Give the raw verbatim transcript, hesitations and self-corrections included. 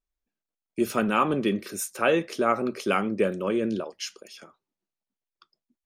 Wir vernahmen den kristallklaren Klang der neuen Lautsprecher.